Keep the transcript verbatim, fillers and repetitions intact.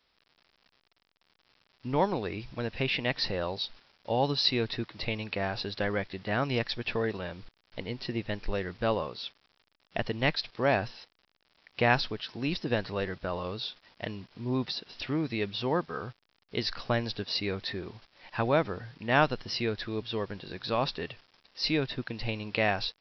Normally, when the patient exhales, all the C O two containing gas is directed down the expiratory limb and into the ventilator bellows. At the next breath, gas which leaves the ventilator bellows and moves through the absorber is cleansed of C O two. However, now that the C O two absorbent is exhausted, C O two containing gas